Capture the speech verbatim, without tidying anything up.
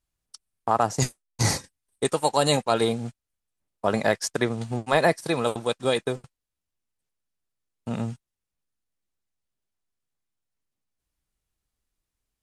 Parah sih. Itu pokoknya yang paling paling ekstrim. Main ekstrim lah buat gue itu. Mm-mm.